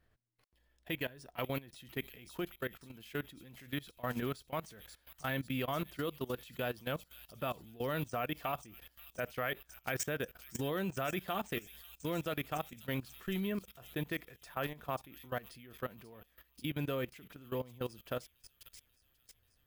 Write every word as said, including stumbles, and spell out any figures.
Hey guys, I wanted to take a quick break from the show to introduce our newest sponsor. I am beyond thrilled to let you guys know about Lorenzotti Coffee. That's right, I said it, Lorenzotti Coffee. Lorenzotti Coffee brings premium, authentic Italian coffee right to your front door, even though a trip to the rolling hills of Tuscany